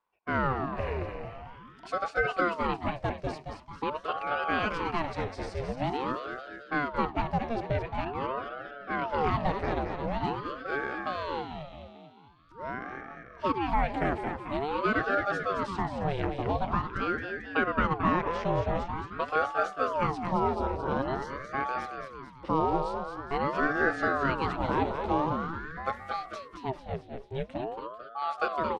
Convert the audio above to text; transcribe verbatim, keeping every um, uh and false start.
You can